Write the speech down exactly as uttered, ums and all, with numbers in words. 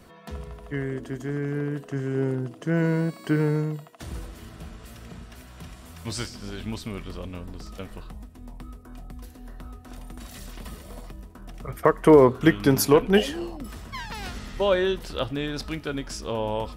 Du, du, du, du, du, du. Muss ich, ich muss mir das anhören, das ist einfach... Faktor blickt den Slot nicht. Boilt! Ach nee, das bringt ja nichts. Oh.